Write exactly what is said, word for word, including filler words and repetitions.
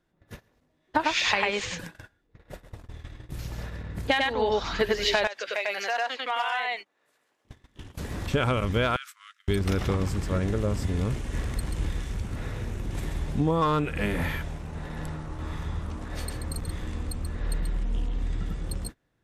Ach, scheiße. Ja, du, das Sicherheitsgefängnis, lass mich mal rein. Ja, da wäre einfach gewesen, hätte das uns reingelassen, ne? Mann, ey.